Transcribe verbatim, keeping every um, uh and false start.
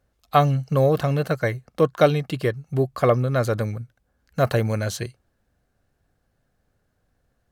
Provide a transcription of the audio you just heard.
आं न'आव थांनो थाखाय तत्कालनि टिकेट बुक खालामनो नाजादोंमोन, नाथाय मोनासै।